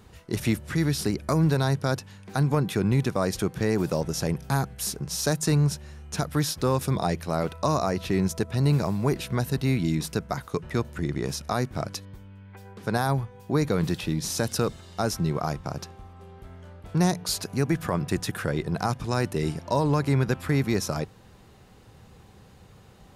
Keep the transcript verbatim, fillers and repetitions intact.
If you've previously owned an iPad and want your new device to appear with all the same apps and settings, tap Restore from iCloud or iTunes depending on which method you use to back up your previous iPad. For now, we're going to choose Setup as New iPad. Next, you'll be prompted to create an Apple I D or log in with a previous I D.